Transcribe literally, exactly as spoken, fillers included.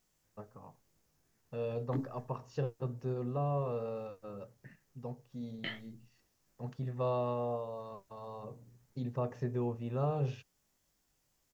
D'accord. Euh, donc à partir de là, euh, donc il, donc il va, euh, il va accéder au village.